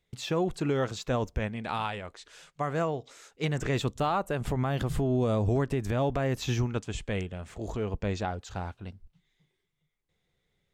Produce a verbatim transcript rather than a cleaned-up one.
zo teleurgesteld ben in Ajax. Maar wel in het resultaat. En voor mijn gevoel uh, hoort dit wel bij het seizoen dat we spelen. Een vroege Europese uitschakeling.